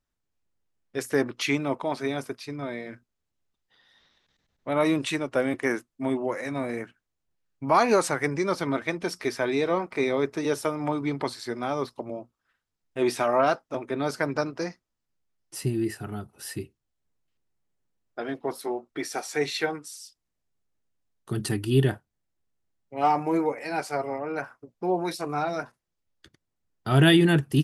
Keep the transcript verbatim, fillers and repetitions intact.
Este chino, ¿cómo se llama este chino? Eh, bueno, hay un chino también que es muy bueno. Eh. Varios argentinos emergentes que salieron, que ahorita ya están muy bien posicionados, como Bizarrap, aunque no es cantante, Sí, Bizarrap, sí. también con su Pizza Sessions. Con Shakira. Ah, muy buena esa rola, estuvo muy sonada. Ahora hay un artista